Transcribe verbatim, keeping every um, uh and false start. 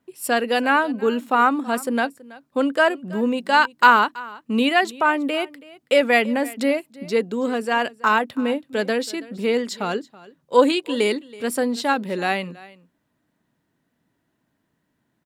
सरगना गुलफाम हसनक हुनकर भूमिका आ नीरज पांडेक ए वेडनेस्डे जे दू हजार आठ मे प्रदर्शित भेल छल ओहिक लेल प्रशंसा भेलनि।